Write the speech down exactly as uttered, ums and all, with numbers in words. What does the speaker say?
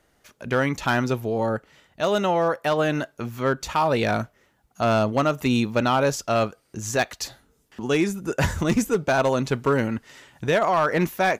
during times of war, Eleanor Ellen Vertalia, uh, one of the Venatus of Zecht, lays the, lays the battle into Brunn. There are, in fact,